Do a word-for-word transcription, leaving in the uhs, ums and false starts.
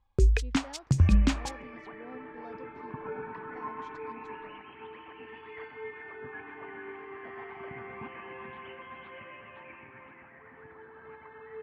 She felt all these warm-blooded people bounced into her.